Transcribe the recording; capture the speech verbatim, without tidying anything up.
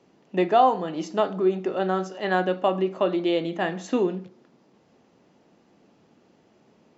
the government is not going to announce another public holiday anytime soon